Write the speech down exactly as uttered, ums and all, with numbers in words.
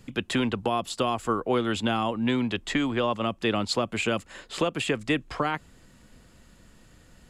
Keep it tuned to Bob Stauffer. Oilers Now, noon to two. He'll have an update on Slepyshev. Slepyshev did practice